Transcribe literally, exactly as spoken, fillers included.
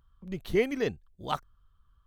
আপনি খেয়ে নিলেন, ওয়াক!